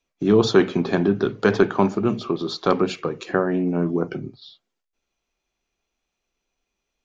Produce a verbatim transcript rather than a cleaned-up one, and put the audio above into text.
He also contended that better confidence was established by carrying no weapons.